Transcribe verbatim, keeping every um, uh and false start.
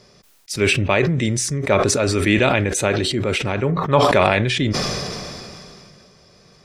Zwischen beiden Diensten gab es also weder eine zeitliche Überschneidung noch gar eine Schiene.